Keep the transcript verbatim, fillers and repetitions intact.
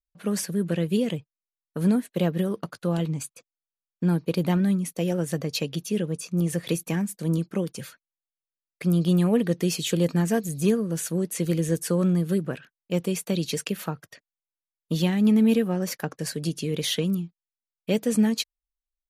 Вопрос выбора веры вновь приобрел актуальность. Но передо мной не стояла задача агитировать ни за христианство, ни против. Княгиня Ольга тысячу лет назад сделала свой цивилизационный выбор. Это исторический факт. Я не намеревалась как-то судить ее решение. Это значит,